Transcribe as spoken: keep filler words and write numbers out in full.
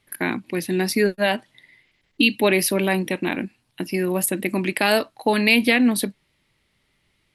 acá, pues en la ciudad, y por eso la internaron. Ha sido bastante complicado. Con ella no se